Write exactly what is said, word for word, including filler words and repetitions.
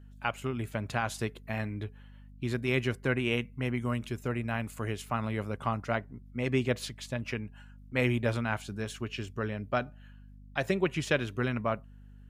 absolutely fantastic. And he's at the age of thirty-eight, maybe going to thirty-nine for his final year of the contract. Maybe he gets extension. Maybe he doesn't after this, which is brilliant. But I think what you said is brilliant about